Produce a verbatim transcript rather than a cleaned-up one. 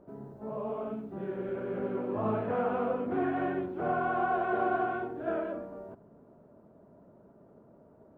Until I am enchanted.